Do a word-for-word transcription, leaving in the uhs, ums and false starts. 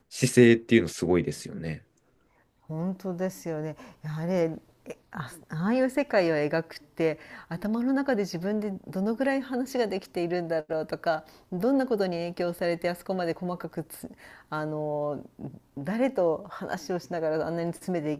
姿勢っていうのすごいですよね。本当ですよね。やはり、えあ、ああいう世界を描くって頭の中で自分でどのぐらい話ができているんだろうとか、どんなことに影響されてあそこまで細かくつあの誰と話をしながらあんなに詰めて